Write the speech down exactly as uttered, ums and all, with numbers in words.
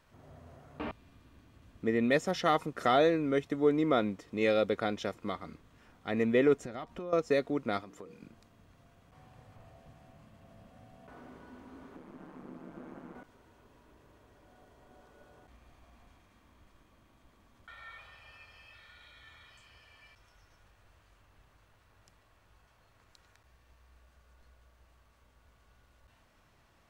Mit den messerscharfen Krallen möchte wohl niemand nähere Bekanntschaft machen. Einem Velociraptor sehr gut nachempfunden.